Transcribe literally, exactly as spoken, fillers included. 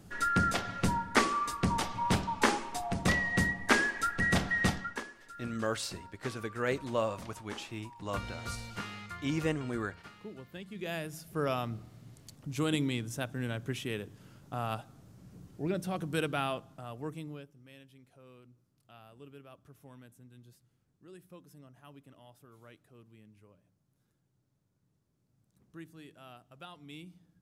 In mercy, because of the great love with which he loved us, even when we were... Cool. Well, thank you guys for um, joining me this afternoon. I appreciate it. Uh, we're going to talk a bit about uh, working with and managing code, uh, a little bit about performance, and then just really focusing on how we can all sort of write code we enjoy. Briefly, uh, about me,